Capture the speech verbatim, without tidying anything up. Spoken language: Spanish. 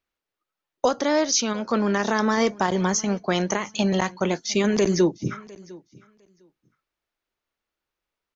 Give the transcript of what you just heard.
Otra versión con una rama de palma se encuentra en la colección del Louvre.